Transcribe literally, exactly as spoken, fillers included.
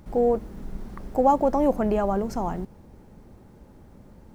กูกูว่ากูต้องอยู่คนเดียววะลูกศร